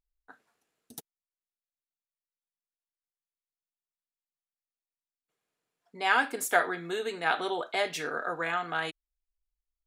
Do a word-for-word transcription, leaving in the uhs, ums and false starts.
Now I can start removing that little edger around my